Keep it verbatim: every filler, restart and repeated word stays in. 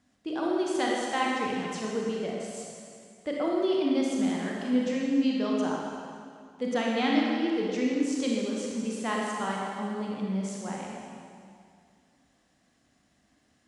The only satisfactory answer would be this: that only in this manner can a dream be built up. That dynamically the dream stimulus can be satisfied only in this way.